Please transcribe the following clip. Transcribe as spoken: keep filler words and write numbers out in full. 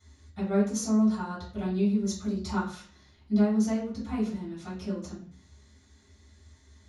I rode the sorrel hard, but I knew he was pretty tough, and I was able to pay for him if I killed him.